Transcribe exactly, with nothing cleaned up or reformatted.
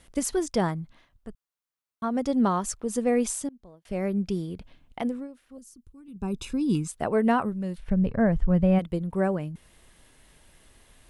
This was done, but the Mohammedan mosque was a very simple affair indeed, and the roof was supported by trees that were not removed from the earth where they had been growing.